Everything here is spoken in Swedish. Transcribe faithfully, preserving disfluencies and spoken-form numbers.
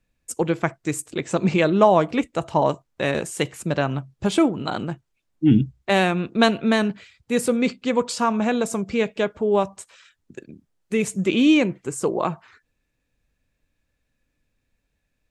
och det faktiskt liksom är lagligt att ha eh, sex med den personen. Mm. Eh, men, men det är så mycket i vårt samhälle som pekar på att det, det är inte så.